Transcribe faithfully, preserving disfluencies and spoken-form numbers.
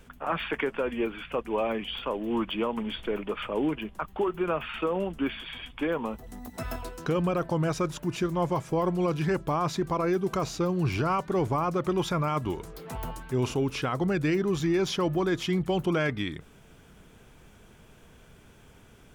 às secretarias estaduais de saúde e ao Ministério da Saúde a coordenação desse sistema. Câmara começa a discutir nova fórmula de repasse para a educação já aprovada pelo Senado. Eu sou o Thiago Medeiros e este é o Boletim Ponto Leg.